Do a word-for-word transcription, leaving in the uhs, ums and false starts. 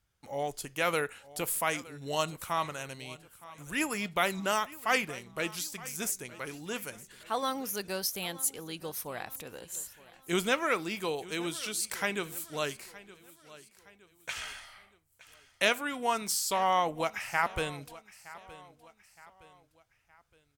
all together to fight one common enemy, really by not fighting, by just existing, by living. How long was the ghost dance illegal for after this? It was never illegal. It was just kind of like everyone saw what happened